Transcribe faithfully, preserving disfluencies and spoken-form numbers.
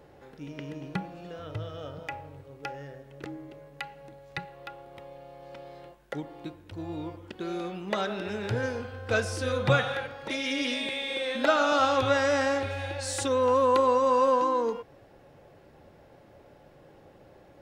कुट कुट मन कसवट्टी लावे सो